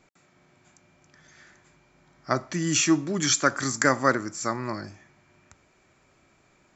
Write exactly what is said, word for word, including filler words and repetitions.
а ты еще будешь так разговаривать со мной